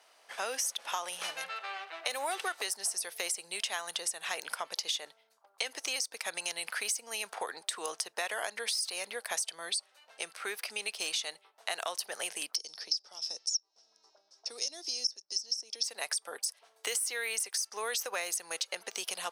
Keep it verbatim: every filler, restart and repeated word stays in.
Host Polly Hammond. In a world where businesses are facing new challenges and heightened competition, empathy is becoming an increasingly important tool to better understand your customers, improve communication, and ultimately lead to increased profits. Through interviews with business leaders and experts, this series explores the ways in which empathy can help